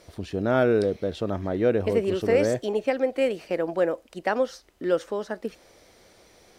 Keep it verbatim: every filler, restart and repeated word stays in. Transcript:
funcional, personas mayores. Es decir, ustedes bebés. Inicialmente dijeron, bueno, quitamos los fuegos artificiales.